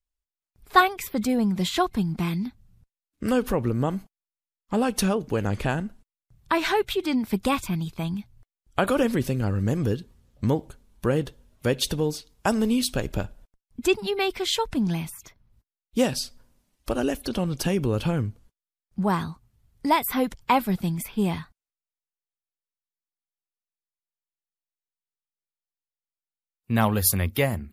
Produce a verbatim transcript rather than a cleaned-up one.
Thanks for doing the shopping, Ben. No problem, Mum. I like to help when I can. I hope you didn't forget anything. I got everything I remembered. Milk, bread, vegetables, and the newspaper. Didn't you make a shopping list? Yes, but I left it on a table at home. Well, let's hope everything's here. Now listen again